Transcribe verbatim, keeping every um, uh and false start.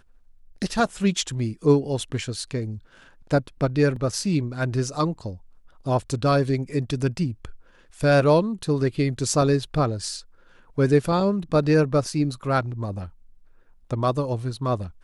It hath reached me, O auspicious king, that Badr Basim and his uncle, after diving into the deep, fared on till they came to Saleh's palace, where they found Badr Basim's grandmother, the mother of his mother,